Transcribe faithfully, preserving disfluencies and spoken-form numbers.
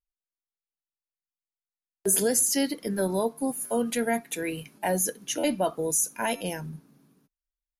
It was listed in the local phone directory as "Joy Bubbles I Am".